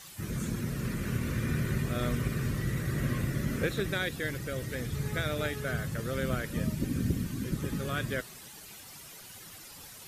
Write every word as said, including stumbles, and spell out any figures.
Um, this is nice here in the Philippines. It's kind of laid back. I really like it. It's, it's a lot different.